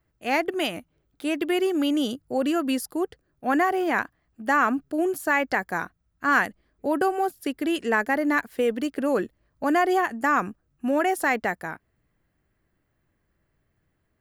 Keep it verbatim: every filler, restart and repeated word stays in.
Add ᱢᱮ ᱠᱮᱰᱵᱮরি mini Oreo biscuit ᱚᱱᱟ ᱨᱮᱭᱟᱜ ᱫᱟᱢ ᱯᱩᱱ ᱥᱟᱭ ᱴᱟᱠᱟ ᱟᱨ ᱳᱰᱳᱢᱚᱥ ᱥᱤᱠᱲᱤᱡ ᱞᱟᱜᱟ ᱨᱮᱱᱟᱜ ᱯᱷᱮᱵᱨᱤᱠ ᱨᱳᱞ ᱚᱱᱟ ᱨᱮᱭᱟᱜ ᱫᱟᱢ ᱢᱚᱬᱮ ᱥᱟᱭ ᱴᱟᱠᱟ ᱾